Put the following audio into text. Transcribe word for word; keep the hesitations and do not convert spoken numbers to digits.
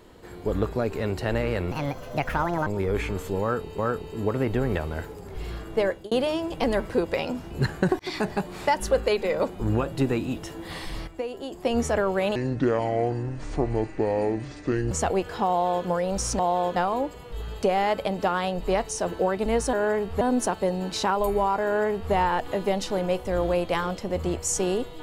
What look like antennae and, and they're crawling along the ocean floor. Or what are they doing down there? They're eating and they're pooping. That's what they do. What do they eat? They eat things that are raining down from above, things that we call marine snow. No, dead and dying bits of organisms up in shallow water that eventually make their way down to the deep sea.